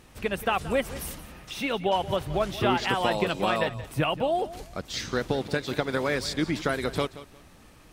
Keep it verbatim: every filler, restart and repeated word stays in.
It's gonna stop Wisps. Shield wall plus one shot. Allied gonna well. find a double? A triple potentially coming their way as Snoopy's trying to go toe.